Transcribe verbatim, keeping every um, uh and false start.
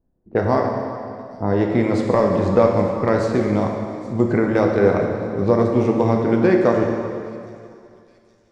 тягар, який насправді здатний вкрай сильно викривляти реальність. Зараз дуже багато людей кажуть,